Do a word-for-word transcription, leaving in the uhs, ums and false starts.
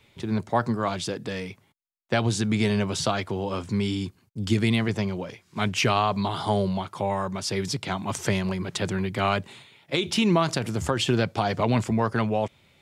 in the parking garage that day, that was the beginning of a cycle of me giving everything away. My job, my home, my car, my savings account, my family, my tethering to God. eighteen months after the first hit of that pipe, I went from working at Wall